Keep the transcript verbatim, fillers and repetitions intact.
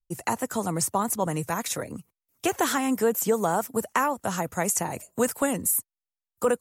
with ethical and responsible manufacturing. Get the high-end goods you'll love without the high price tag with Quince. Go to